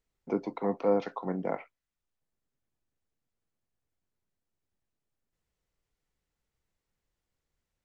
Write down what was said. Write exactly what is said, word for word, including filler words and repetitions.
¿De tú qué me puedes recomendar?